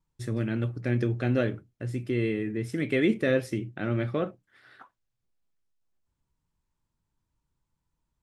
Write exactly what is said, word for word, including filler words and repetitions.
Entonces, bueno, ando justamente buscando algo. Así que decime qué viste, a ver si a lo mejor.